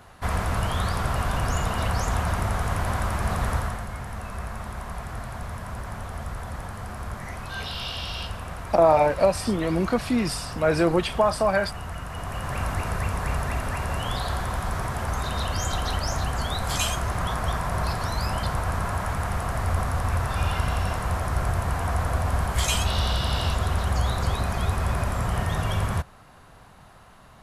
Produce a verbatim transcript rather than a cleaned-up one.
Ah, assim, eu nunca fiz, mas eu vou te passar o resto.